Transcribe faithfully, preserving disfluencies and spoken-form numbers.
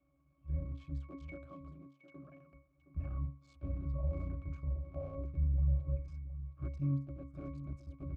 Then she switched her company to Ram. Now, Spain is all under control, all in one place. Her teams submit their expenses with a